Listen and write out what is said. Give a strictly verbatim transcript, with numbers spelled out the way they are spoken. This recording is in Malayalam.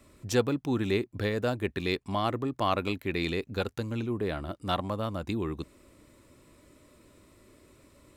ജബൽപൂരിലെ ഭേദാഘട്ടിലെ മാർബിൾ പാറകൾക്കിടയിലെ ഗർത്തങ്ങളിലൂടെയാണ് നർമ്മദാ നദി ഒഴുകുന്നത്.